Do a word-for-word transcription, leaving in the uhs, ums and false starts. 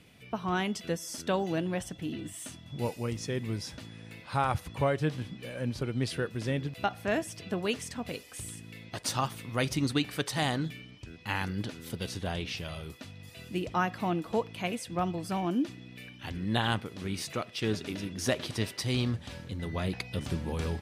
behind the stolen recipes. What we said was half quoted and sort of misrepresented. But first, the week's topics. A tough ratings week for Tan and for the Today Show. The Icon court case rumbles on. And N A B restructures its executive team in the wake of the royal